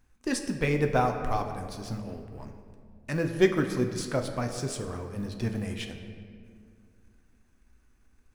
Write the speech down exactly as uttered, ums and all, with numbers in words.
This debate about providence is an old one, and is vigorously discussed by Cicero in his Divination.